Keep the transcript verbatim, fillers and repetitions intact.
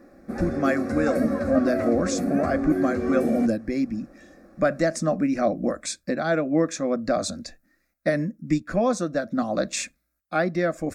put my will on that horse or I put my will on that baby. But that's not really how it works. It either works or it doesn't. And because of that knowledge, I therefore